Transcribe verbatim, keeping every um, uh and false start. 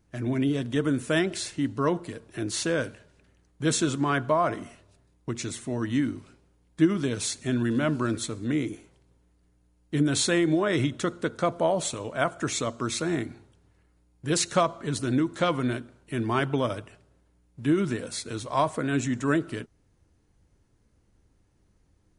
And when he had given thanks, he broke it and said, "This is my body, which is for you. Do this in remembrance of me." In the same way, he took the cup also after supper, saying, "This cup is the new covenant in my blood. Do this as often as you drink it